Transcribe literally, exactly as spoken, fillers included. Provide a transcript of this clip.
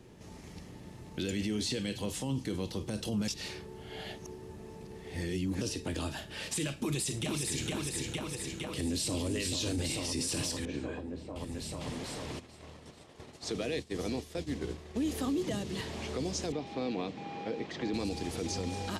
Vous avez dit aussi à Maître Franck que votre patron m'a... Euh, Yuga, c'est pas grave. C'est la peau de cette garde, qu'elle ne s'en relève jamais. C'est ça ce que je veux. Ce ballet était vraiment fabuleux. Oui, formidable. Je commence à avoir faim, moi. Euh, Excusez-moi, mon téléphone sonne. Ah.